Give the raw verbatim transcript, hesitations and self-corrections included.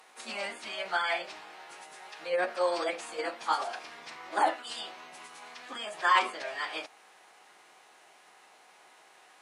Can you see my miracle elixir power? Let me please nicer.